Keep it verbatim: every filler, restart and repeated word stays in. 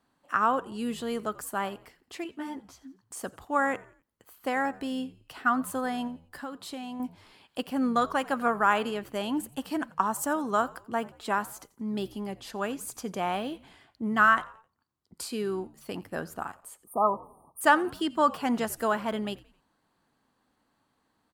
Out usually looks like treatment, support, therapy, counseling, coaching. It can look like a variety of things. It can also look like just making a choice today not to think those thoughts. So some people can just go ahead and make